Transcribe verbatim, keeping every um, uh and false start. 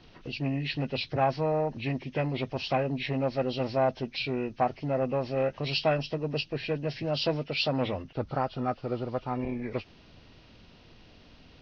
Zmieniliśmy też prawo, dzięki temu, że powstają dzisiaj nowe rezerwaty czy parki narodowe, korzystają z tego bezpośrednio finansowo też samorządy. Te prace nad rezerwatami